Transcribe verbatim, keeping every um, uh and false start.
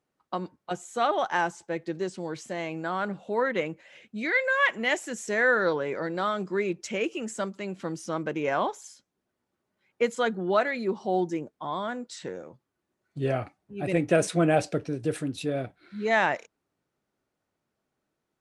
Um, a subtle aspect of this when we're saying non-hoarding, you're not necessarily, or non-greed, taking something from somebody else. It's like, what are you holding on to? Yeah, Even I think that's one aspect of the difference. Yeah. Yeah.